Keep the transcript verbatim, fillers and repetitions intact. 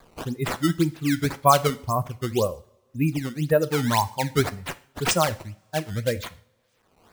and is sweeping through this vibrant part of the world, leaving an indelible mark on business, society, and innovation.